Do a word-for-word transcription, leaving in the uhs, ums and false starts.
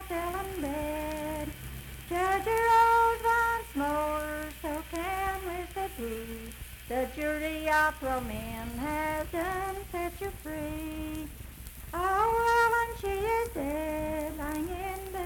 still in bed. Judge arose once more, so can with the truth. The jury of twelve men has done set you free. Oh, Ellen, she is dead, lying in